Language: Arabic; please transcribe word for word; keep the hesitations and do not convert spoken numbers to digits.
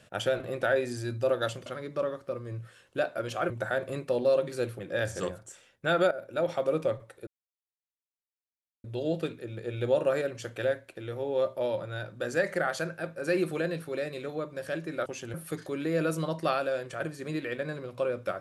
عشان انت عايز الدرجه، عشان عشان اجيب درجه اكتر منه. لا مش عارف امتحان، انت والله راجل زي الفل من الاخر يعني. بالظبط. انما بقى لو حضرتك الضغوط ال- ال- اللي بره هي اللي مشكلاك، اللي هو اه انا بذاكر عشان ابقى زي فلان الفلاني اللي هو ابن خالتي اللي هخش في الكليه، لازم اطلع على مش عارف زميلي الاعلاني اللي من القريه بتاعتي.